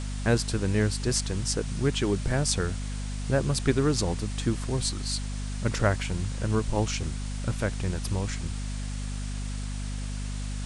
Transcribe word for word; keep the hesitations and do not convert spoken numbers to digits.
As to the nearest distance at which it would pass her, that must be the result of two forces, attraction and repulsion, affecting its motion.